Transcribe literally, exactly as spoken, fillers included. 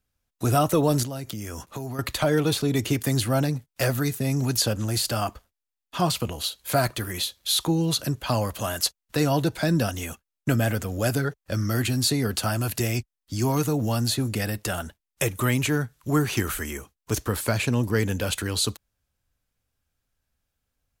Without the ones like you, who work tirelessly to keep things running, everything would suddenly stop. Hospitals, factories, schools, and power plants, they all depend on you. No matter the weather, emergency, or time of day, you're the ones who get it done. At Grainger, we're here for you with professional-grade industrial support.